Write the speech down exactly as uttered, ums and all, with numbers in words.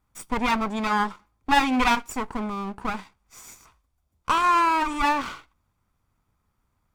Speriamo di no. La ringrazio comunque. Aia.